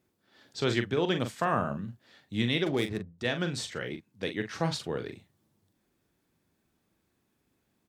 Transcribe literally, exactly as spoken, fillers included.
So as you're building a firm, you need a way to demonstrate that you're trustworthy.